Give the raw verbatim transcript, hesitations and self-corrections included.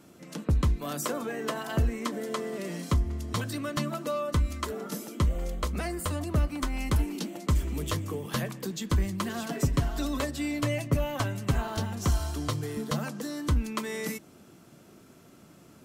Masovela alive Mutimani wangoli Mensoni magineti Mujhko hai tujh pe naaz Tu hai jeene ka